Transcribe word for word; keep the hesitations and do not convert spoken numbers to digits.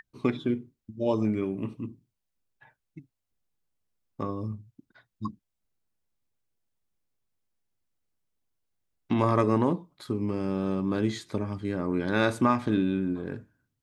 خش بوظ الجو. اه. مهرجانات ما ماليش صراحة فيها أوي، يعني أنا أسمعها في